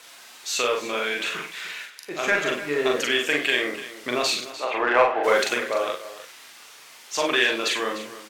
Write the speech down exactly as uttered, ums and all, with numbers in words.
serve mode. It's and, tragic, and, yeah, and yeah. to be thinking, I mean, that's, that's a really helpful way to think about it. Somebody in this room